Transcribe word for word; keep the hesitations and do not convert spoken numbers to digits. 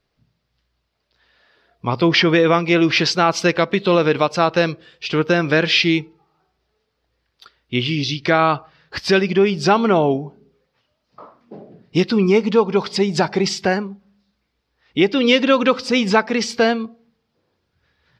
Matoušově evangeliu v šestnácté kapitole ve dvacátém čtvrtém verši Ježíš říká, chce-li kdo jít za mnou, je tu někdo, kdo chce jít za Kristem? Je tu někdo, kdo chce jít za Kristem?